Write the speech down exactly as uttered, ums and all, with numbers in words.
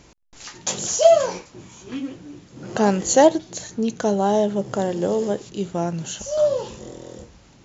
концерт николаева королева иванушек